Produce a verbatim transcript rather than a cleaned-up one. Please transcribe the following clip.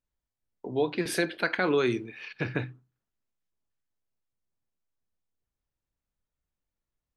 O bom é que sempre tá calor aí, né?